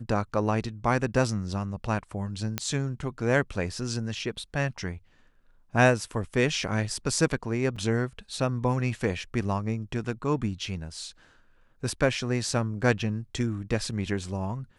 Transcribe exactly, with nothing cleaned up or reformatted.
duck alighted by the dozens on the platforms and soon took their places in the ship's pantry. As for fish, I specifically observed some bony fish belonging to the goby genus, especially some gudgeon two decimeters long,